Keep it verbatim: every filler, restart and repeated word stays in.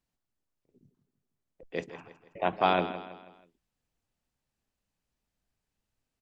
Está, está fácil.